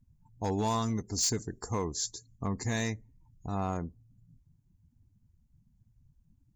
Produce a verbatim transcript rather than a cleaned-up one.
along the Pacific coast. Okay, uh,